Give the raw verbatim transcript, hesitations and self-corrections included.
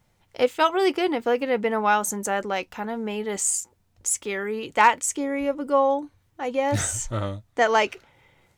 it felt really good, and I feel like it had been a while since I'd, like, kind of made a scary, that scary of a goal, I guess. uh-huh. That, like,